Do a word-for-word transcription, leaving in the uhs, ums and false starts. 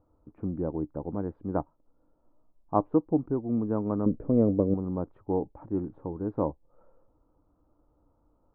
준비하고 있다고 말했습니다. 앞서 폼페오 국무장관은 평양 방문을 마치고 팔 일 서울에서